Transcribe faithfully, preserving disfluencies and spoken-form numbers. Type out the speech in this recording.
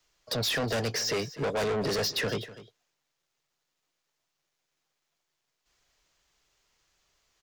Intention d'annexer le royaume des Asturies.